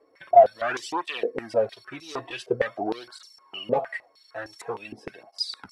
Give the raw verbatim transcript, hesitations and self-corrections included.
Uh, the Sutta is a Wikipedia just about the words luck and coincidence.